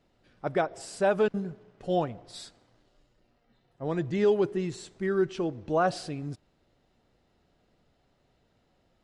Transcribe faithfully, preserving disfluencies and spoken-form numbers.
I've got seven points. I want to deal with these spiritual blessings